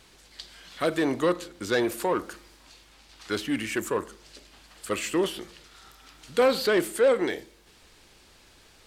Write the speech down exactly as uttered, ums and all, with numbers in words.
Hat denn Gott sein Volk, das jüdische Volk, verstoßen? Das sei ferne.